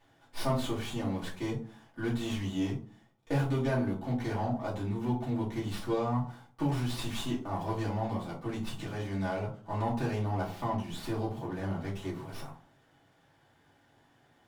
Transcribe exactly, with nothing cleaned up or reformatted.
Sainte-Sophie en mosquée, le dix juillet, Erdogan le conquérant a de nouveau convoqué l'histoire pour justifier un revirement dans sa politique régionale en entérinant la fin du zéro problème avec les voisins.